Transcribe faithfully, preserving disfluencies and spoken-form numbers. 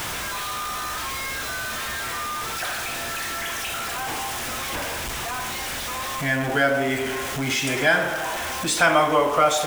And we'll grab the Weishi again. This time I'll go across the